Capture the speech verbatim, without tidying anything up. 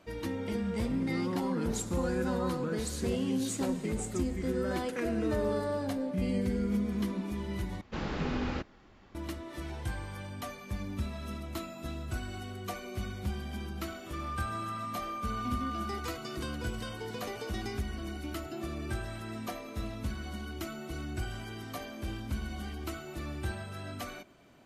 And then I gonna spoil all by saying something stupid like I love you.